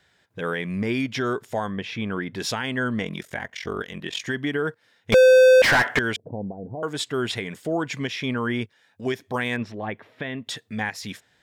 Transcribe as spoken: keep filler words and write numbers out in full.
They're a major farm machinery designer, manufacturer, and distributor. Tractors, combine harvesters, hay and forage machinery with brands like Fendt, Massey